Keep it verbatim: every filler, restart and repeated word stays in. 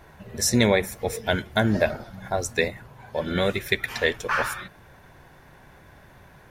The senior wife of an Under has the honorific title of